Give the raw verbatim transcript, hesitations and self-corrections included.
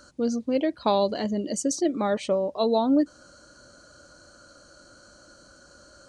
was later called as an assistant marshal along with